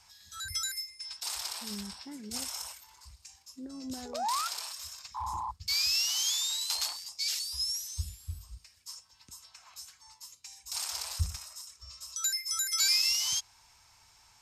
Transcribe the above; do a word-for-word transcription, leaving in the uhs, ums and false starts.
Makanya normal.